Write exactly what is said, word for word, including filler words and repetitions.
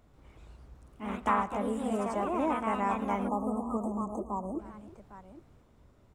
তাড়াতাড়ি হয়ে যাবে। আপনারা ব্লেন্ডারে করে নিতে পারেন।